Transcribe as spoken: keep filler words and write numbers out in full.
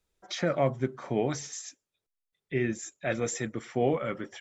structure of the course is, as I said before, over